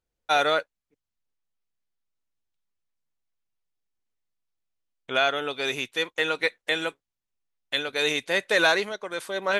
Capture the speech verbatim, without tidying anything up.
Claro, claro, en lo que dijiste, en lo que, en lo, en lo que dijiste Stellaris me acordé fue más